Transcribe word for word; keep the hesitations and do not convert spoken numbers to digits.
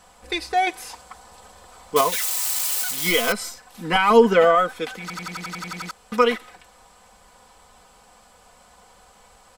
fifty states? Well, yes. Now there are fifty. Buddy.